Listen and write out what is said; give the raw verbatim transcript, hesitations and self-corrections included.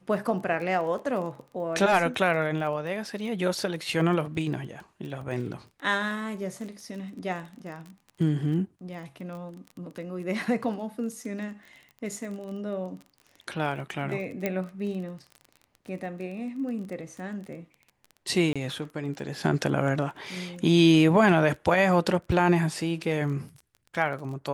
puedes comprarle a otros. O claro, así. Claro, en la bodega sería yo selecciono los vinos ya y los vendo. Ah, ya seleccionas, ya, ya. Uh-huh. Ya, es que no, no tengo idea de cómo funciona ese mundo claro, claro. De, de los vinos, que también es muy interesante. Sí, es súper interesante, la verdad. Mm. Y bueno, después otros planes así que, claro, como todo